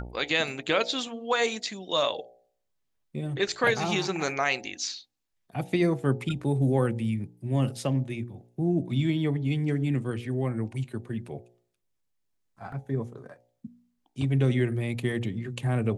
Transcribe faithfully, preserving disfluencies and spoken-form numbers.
again, the guts is way too low. Yeah, it's crazy I, he's in the nineties. I feel for people who are the one, some of the who you in your in your universe, you're one of the weaker people. I feel for that. Even though you're the main character, you're kind of the